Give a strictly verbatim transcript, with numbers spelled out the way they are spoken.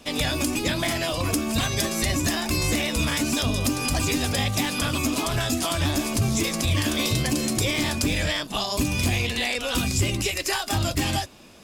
And young, young man old, some good sister saved my soul. Oh, she's a black cat mama from corner to corner. She's keen, I mean, yeah, Peter and Paul. Train labor, she can kick a top, I'm a